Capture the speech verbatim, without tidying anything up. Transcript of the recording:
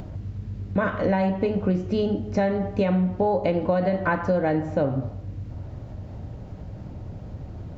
Mak Lai Peng Christine, Gan Thiam Poh and Gordon Arthur Ransome.